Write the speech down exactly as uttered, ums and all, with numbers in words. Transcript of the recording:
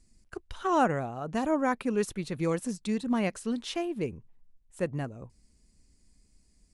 "Kapara, that oracular speech of yours is due to my excellent shaving," said Nello.